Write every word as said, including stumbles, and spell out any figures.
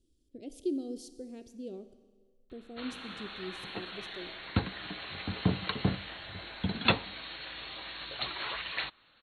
For Eskimos, perhaps the auk performs the duties of the stork.